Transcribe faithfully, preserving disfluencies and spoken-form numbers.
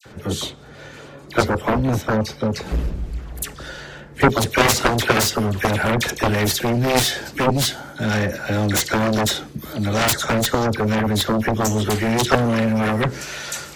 It was never upon the thought that people's best interests would be hurt in live stream these meetings. I, I understand that in the last council there may have been some people who was abused online or whatever.